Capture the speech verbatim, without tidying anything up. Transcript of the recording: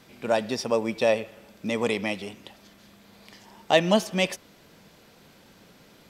to Rajya Sabha, which I never imagined. I must make